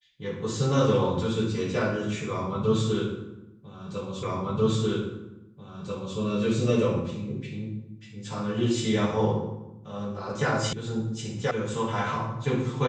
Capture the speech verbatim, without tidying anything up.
也不是那种就是节假日去吧，我们都是呃怎么说呢，就是那种平平平常的日期，然后呃拿假期，就是请假，有时候还好，就不会